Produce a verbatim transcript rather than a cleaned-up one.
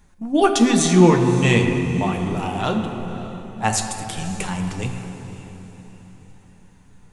"What is your name, my lad?" asked the king kindly.